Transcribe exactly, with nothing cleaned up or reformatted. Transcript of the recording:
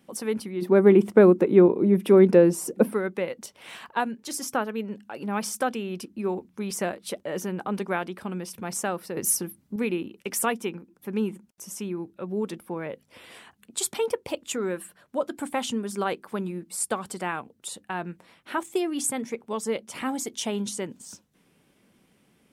Lots of interviews. We're really thrilled that you're, you've joined us for a bit. Um, just to start, I mean, you know, I studied your research as an undergrad economist myself, so it's sort of really exciting for me to see you awarded for it. Just paint a picture of what the profession was like when you started out. Um, how theory-centric was it? How has it changed since?